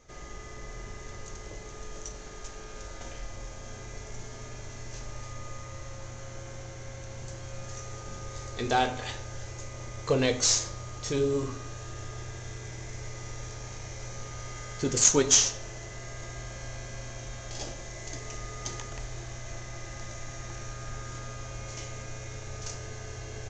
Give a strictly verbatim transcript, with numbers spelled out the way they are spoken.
And that connects to to the switch.